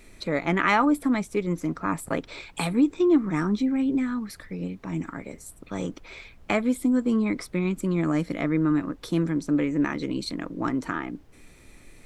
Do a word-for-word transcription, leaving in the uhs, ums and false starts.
And I always tell my students in class, like, everything around you right now was created by an artist. Like, every single thing you're experiencing in your life at every moment came from somebody's imagination at one time.